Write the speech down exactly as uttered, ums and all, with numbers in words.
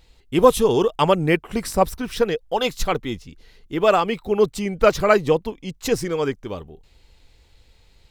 এ বছর আমার নেটফ্লিক্স সাবস্ক্রিপশনে অনেক ছাড় পেয়েছি। এবার আমি কোনও চিন্তা ছাড়াই যত ইচ্ছে সিনেমা দেখতে পারবো।